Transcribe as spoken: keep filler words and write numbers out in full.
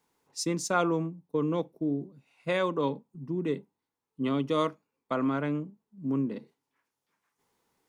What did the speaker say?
Sine Saloum ko nokku heewɗo duuɗe Niodior Palmarin Moundé